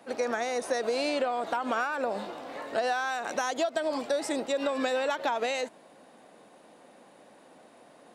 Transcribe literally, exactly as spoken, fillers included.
Porque imagínate, ese virus está malo. Yo tengo, estoy sintiendo, me duele la cabeza.